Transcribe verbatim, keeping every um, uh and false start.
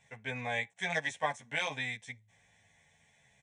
have been like feeling a responsibility to